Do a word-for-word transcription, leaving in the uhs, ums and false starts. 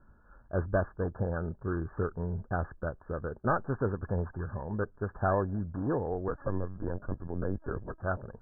as best they can through certain aspects of it, not just as it pertains to your home, but just how you deal with some of the uncomfortable nature of what's happening.